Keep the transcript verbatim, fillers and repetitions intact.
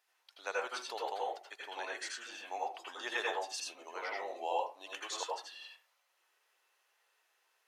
La Petite Entente est tournée exclusivement entre l'irrédentisme du régent hongrois Miklós Horthy.